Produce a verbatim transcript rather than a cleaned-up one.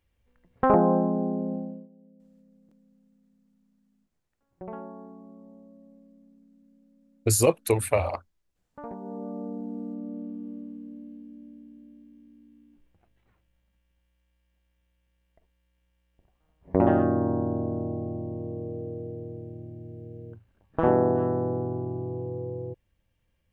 بالظبط. ف